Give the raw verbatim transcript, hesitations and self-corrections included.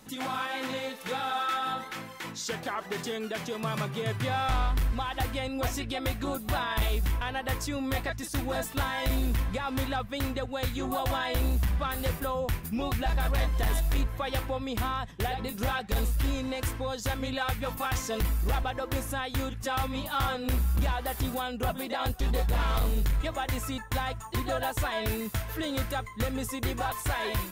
Wine it, girl. Shake up the thing that your mama gave ya. Mad again when she gave me good vibe. Another tune make her to the waistline. Got me loving the way you are wine. Pan the flow, move like a red tie. Speed fire for me heart like the dragon. Skin exposure, me love your fashion. Rubber dub inside you, tell me on. Girl that you want, drop it down to the ground. Your body sit like the dollar sign. Fling it up, let me see the backside.